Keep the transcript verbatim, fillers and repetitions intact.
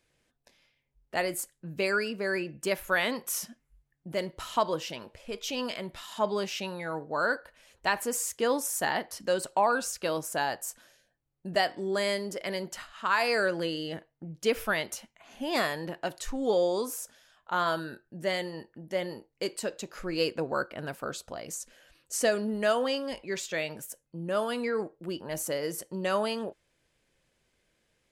That is very, very different than publishing. Pitching and publishing your work, that's a skill set. Those are skill sets that lend an entirely different hand of tools um, than, than it took to create the work in the first place. So knowing your strengths, knowing your weaknesses, knowing